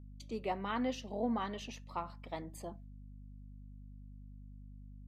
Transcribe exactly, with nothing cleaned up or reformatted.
Die germanisch-romanische Sprachgrenze.